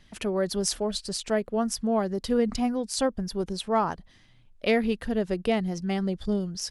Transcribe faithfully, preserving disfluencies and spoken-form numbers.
Afterwards was forced to strike once more the two entangled serpents with his rod, ere he could have again his manly plumes.